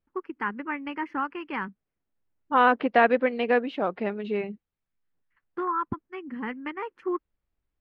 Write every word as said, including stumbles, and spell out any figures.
आपको किताबें पढ़ने का शौक है क्या? हाँ, किताबें पढ़ने का भी शौक है मुझे। तो आप अपने घर में ना एक